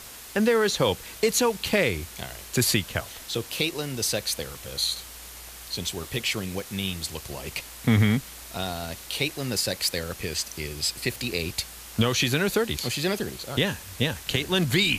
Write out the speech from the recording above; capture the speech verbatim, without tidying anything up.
And there is hope. It's okay All right. to seek help. So Caitlin, the sex therapist, since we're picturing what names look like, mm-hmm. uh, Caitlin, the sex therapist, is fifty-eight. No, she's in her thirties. Oh, she's in her thirties. Right. Yeah, yeah. Caitlin V.